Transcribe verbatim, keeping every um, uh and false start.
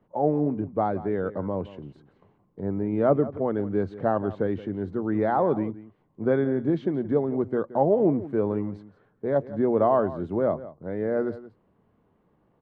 owned by their emotions. And the other point in this conversation is the reality that in addition to dealing with their own feelings, they have to deal with ours as well. Now, yeah, this,